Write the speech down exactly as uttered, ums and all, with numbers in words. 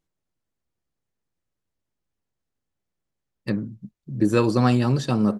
E, bize o zaman yanlış anlattı.